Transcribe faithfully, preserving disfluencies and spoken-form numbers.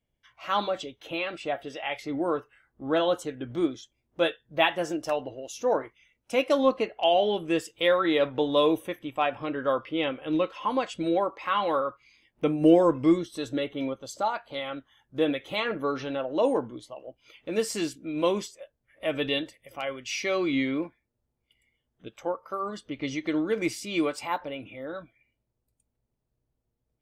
how much a camshaft is actually worth relative to boost. But that doesn't tell the whole story. Take a look at all of this area below fifty-five hundred R P M and look how much more power the more boost is making with the stock cam than the cam version at a lower boost level. And this is most evident if I would show you the torque curves, because you can really see what's happening here.